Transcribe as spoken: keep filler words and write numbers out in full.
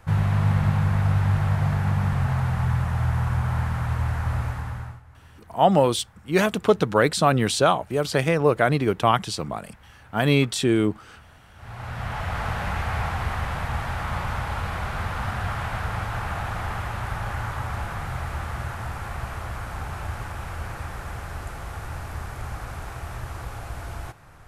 Almost, you have to put the brakes on yourself. You have to say, hey, look, I need to go talk to somebody. I need to...